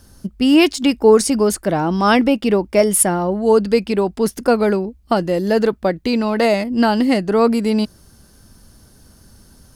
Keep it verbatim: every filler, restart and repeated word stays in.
PhD. ಕೋರ್ಸಿಗೋಸ್ಕರ ಮಾಡ್ಬೇಕಿರೋ ಕೆಲ್ಸ, ಓದ್ಬೇಕಿರೋ ಪುಸ್ತಕಗಳು ಅದೆಲ್ಲದ್ರ ಪಟ್ಟಿ ನೋಡೇ ನಾನ್ ಹೆದ್ರೋಗಿದೀನಿ.